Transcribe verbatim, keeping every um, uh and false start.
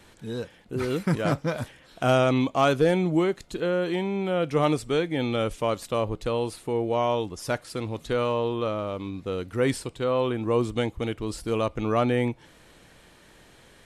Yeah. yeah. Um, I then worked uh, in uh, Johannesburg in uh, five-star hotels for a while, the Saxon Hotel, um, the Grace Hotel in Rosebank when it was still up and running.